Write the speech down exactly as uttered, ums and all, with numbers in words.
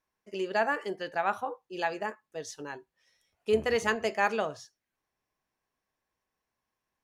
equilibrada entre el trabajo y la vida personal. Qué interesante, Carlos.